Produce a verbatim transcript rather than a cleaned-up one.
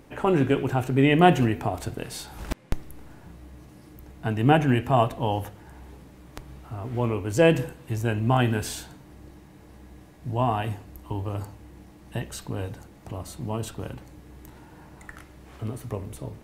A conjugate would have to be the imaginary part of this. And the imaginary part of uh, one over z is then minus y over x squared plus y squared. And that's the problem solved.